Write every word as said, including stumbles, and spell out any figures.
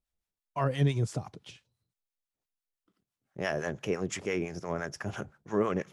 are ending in stoppage. Yeah, then Caitlin Chookagian is the one that's going to ruin it